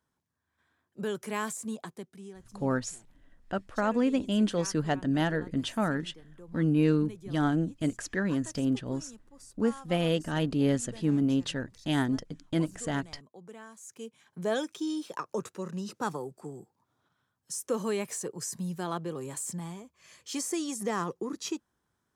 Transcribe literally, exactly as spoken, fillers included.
Of course, but probably the angels who had the matter in charge were new, young, inexperienced angels with vague ideas of human nature and inexact. Velkých a odporných pavouků. Z toho, jak se usmívala, bylo jasné, že se jí zdál určitě